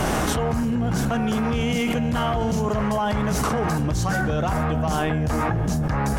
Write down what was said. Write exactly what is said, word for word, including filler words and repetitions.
Som yn unig yn nawr ymlaen y cwm y saibr ar dy fair.